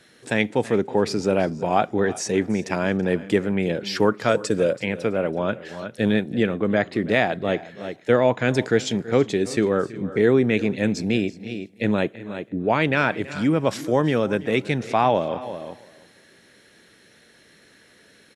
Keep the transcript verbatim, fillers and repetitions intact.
Thankful for the courses that I've bought where it saved me time and they've given me a shortcut to the answer that I want. And then, you know, going back to your dad, like there are all kinds of Christian coaches who are barely making ends meet. And like, why not? If you have a formula that they can follow,